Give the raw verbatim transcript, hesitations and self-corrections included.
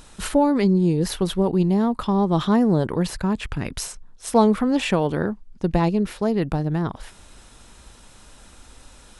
Form in use was what we now call the Highland or Scotch pipes, slung from the shoulder, the bag inflated by the mouth.